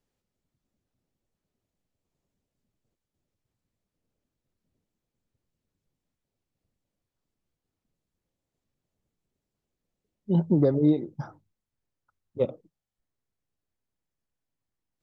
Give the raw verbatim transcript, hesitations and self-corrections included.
جميل.